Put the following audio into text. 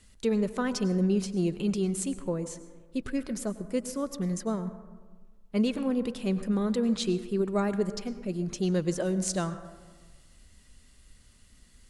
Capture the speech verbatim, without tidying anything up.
During the fighting and the mutiny of Indian sepoys, he proved himself a good swordsman as well. And even when he became commander-in-chief, he would ride with a tent-pegging team of his own staff.